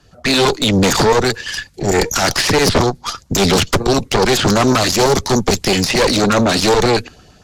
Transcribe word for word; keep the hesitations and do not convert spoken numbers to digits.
rápido y mejor eh, acceso de los productores, una mayor competencia y una mayor